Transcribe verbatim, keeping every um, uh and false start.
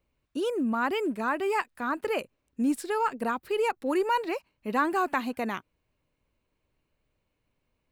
ᱤᱧ ᱢᱟᱨᱮᱱ ᱜᱟᱲ ᱨᱮᱭᱟᱜ ᱠᱟᱸᱛ ᱨᱮ ᱱᱤᱥᱲᱟᱹᱣᱟᱜ ᱜᱨᱟᱯᱷᱤ ᱨᱮᱭᱟᱜ ᱯᱚᱨᱤᱢᱟᱱ ᱨᱮ ᱨᱟᱸᱜᱟᱣ ᱛᱟᱦᱮᱸ ᱠᱟᱱᱟ ᱾